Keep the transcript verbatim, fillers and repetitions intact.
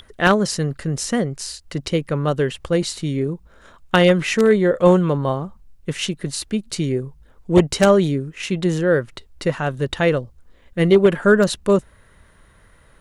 Allison consents to take a mother's place to you. I am sure your own mamma, if she could speak to you, would tell you she deserved to have the title, and it would hurt us both.